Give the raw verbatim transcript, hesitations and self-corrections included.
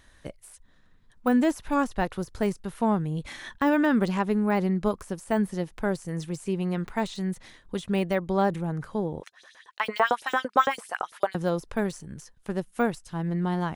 this. When this prospect was placed before me, I remembered having read in books of sensitive persons receiving impressions which made their blood run cold. I now found myself one of those persons for the first time in my life.